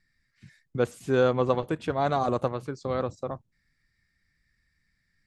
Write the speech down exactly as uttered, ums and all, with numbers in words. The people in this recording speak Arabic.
بس ما ظبطتش معانا على تفاصيل صغيرة الصراحة.